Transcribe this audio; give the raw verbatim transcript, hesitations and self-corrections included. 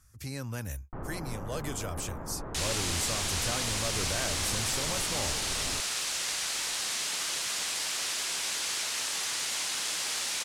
European linen, premium luggage options, buttery soft Italian leather bags, and so much more.